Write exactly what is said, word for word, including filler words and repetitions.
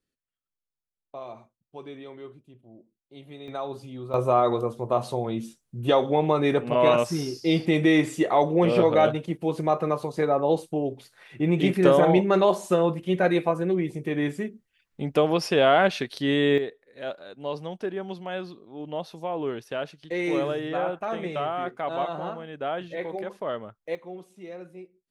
Ah, poderiam meio que, tipo, envenenar os rios, as águas, as plantações, de alguma maneira, porque assim, Nossa. entendesse alguma jogada Aham. em que fosse matando a sociedade aos poucos e ninguém fizesse a Então, mínima noção de quem estaria fazendo isso, entendesse? então você acha que é, nós não teríamos mais o nosso valor? Você acha que, tipo, ela ia tentar Exatamente. acabar com a Aham. humanidade de É qualquer como, forma? é como se elas